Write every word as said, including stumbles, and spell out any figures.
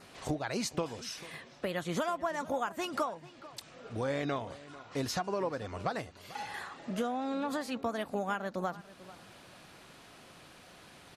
Jugaréis todos. Pero si solo pueden jugar cinco. Bueno, el sábado lo veremos, ¿vale? Yo no sé si podré jugar de todas